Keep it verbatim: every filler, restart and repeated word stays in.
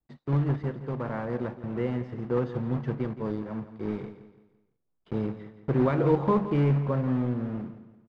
estudio, ¿cierto?, para ver las tendencias y todo eso es mucho tiempo, digamos que, que... Pero igual, ojo, que con,